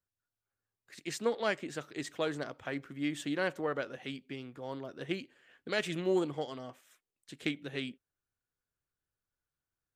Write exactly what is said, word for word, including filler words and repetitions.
It's not like it's a, it's closing out a pay-per-view, so you don't have to worry about the heat being gone. Like the heat, the match is more than hot enough to keep the heat